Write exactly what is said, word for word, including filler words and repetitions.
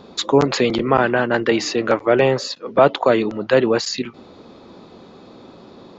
Bosco Nsengimana na Ndayisenga Valens batwaye umudali wa Silver